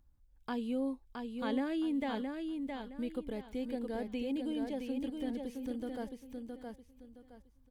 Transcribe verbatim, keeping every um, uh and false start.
అయ్యో, అలా అయిందా అలా అయిందా మీకు ప్రత్యేకంగా దేని గురించి అసంతృప్తి అనిపిస్తుందో కనిపిస్తుందో